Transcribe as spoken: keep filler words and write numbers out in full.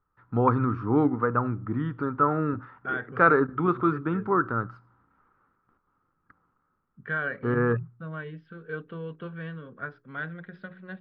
morre no jogo, vai dar um grito. Então, ah, cara, é duas coisas bem importantes. Cara, em relação a isso, eu tô, tô vendo mais uma questão financeira.